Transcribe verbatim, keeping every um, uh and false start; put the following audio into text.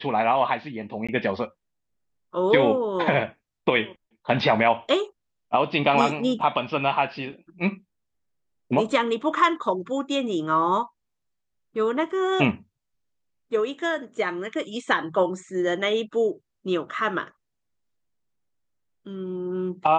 出来，然后还是演同一个角色，哦，就对，很巧妙。哎，然后金刚狼它本身呢，它其实嗯，你讲你不看恐怖电影哦，有那个、嗯、有一个讲那个雨伞公司的那一部，你有看吗？嗯，啊